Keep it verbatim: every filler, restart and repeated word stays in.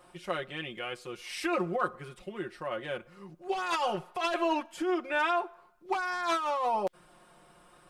You try again, you guys, so it should work because it told me to try again. Wow! five oh two now? Wow!